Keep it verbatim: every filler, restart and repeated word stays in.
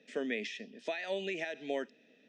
information. If I only had more